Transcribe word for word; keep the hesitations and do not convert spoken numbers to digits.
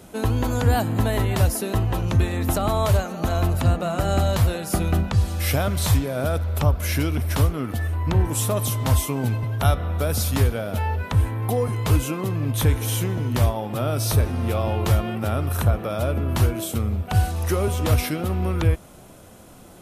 Rəhm eyləsin, bir tarəmdən xəbər versin. Şəmsiyyət tapşır könül, nur saçmasın əbbəs yerə. Qoy özün çəksin yanə, səyyarəmdən xəbər versin. Göz yaşım